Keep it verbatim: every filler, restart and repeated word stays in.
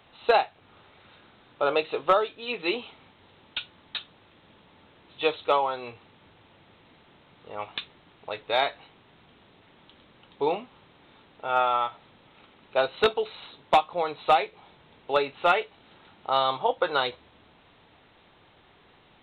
set. But it makes it very easy to just go and, you know, like that. Boom. Uh, got a simple buckhorn sight, blade sight. Um, hoping I